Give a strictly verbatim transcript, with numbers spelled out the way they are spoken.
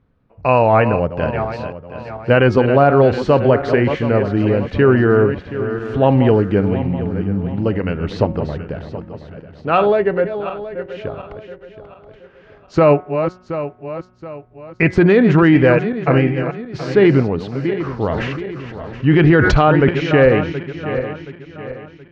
Oh, I know what that is. That is a lateral subluxation of the anterior flummuligan ligament or something like that. Not a ligament. Shut up. So, so, so, it's an injury that, I mean, Saban was crushed. You could hear Todd McShay